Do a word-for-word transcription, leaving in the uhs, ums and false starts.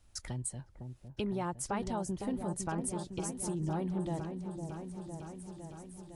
Im Jahr zweitausendfünfundzwanzig ist sie neunhundert.